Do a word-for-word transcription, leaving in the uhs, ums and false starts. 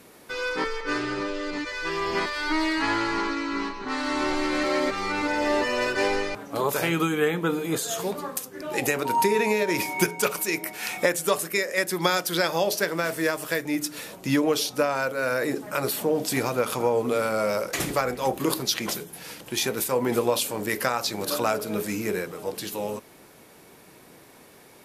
Wat ging je door je heen bij het eerste schot? Ik denk, wat de teringherrie, dat dacht ik. En toen dacht ik, en toen, maar toen zei Hans tegen mij van ja, vergeet niet, die jongens daar uh, in, aan het front, die hadden gewoon, uh, die waren in het open lucht aan het schieten. Dus die hadden veel minder last van weerkaatsing, wat geluid dan dat we hier hebben. Want het is wel